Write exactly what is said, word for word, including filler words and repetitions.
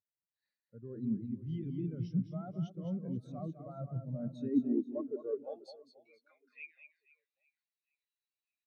Waardoor in de rivieren minder zoetwater stroomt en het zoutwater vanuit zee wordt makkelijker landt.